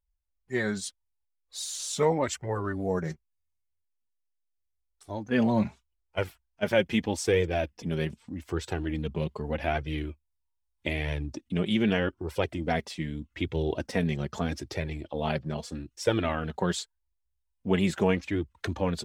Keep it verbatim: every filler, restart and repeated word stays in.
is so much more rewarding. All day long. I've I've had people say that, you know, they've first time reading the book or what have you. And, you know, even uh, reflecting back to people attending, like clients attending a live Nelson seminar. And of course, when he's going through components